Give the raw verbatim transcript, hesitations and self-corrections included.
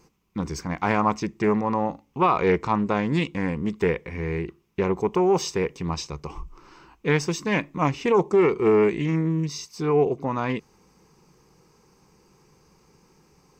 なんですかね、過ちっていうものは、えー、寛大に、えー、見て、えー、やることをしてきましたと。えー、そして、まあ、広く陰湿を行い、